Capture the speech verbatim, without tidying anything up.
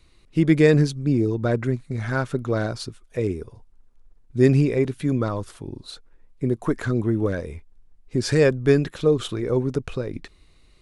He began his meal by drinking half a glass of ale. Then he ate a few mouthfuls, in a quick, hungry way, his head bent closely over the plate.